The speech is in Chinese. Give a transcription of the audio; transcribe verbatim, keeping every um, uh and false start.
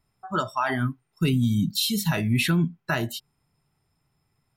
部的华人会以七彩余生代替。